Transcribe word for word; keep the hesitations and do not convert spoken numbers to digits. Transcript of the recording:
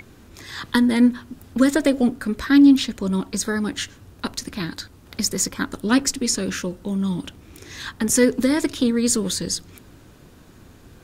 And then whether they want companionship or not is very much up to the cat. Is this a cat that likes to be social or not? And so they're the key resources.